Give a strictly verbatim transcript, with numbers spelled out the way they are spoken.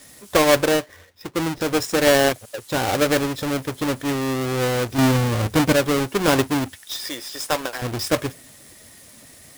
ottobre si comincia ad essere, cioè ad avere diciamo un pochino più di temperature autunnali, quindi sì, si sta meglio, si sta più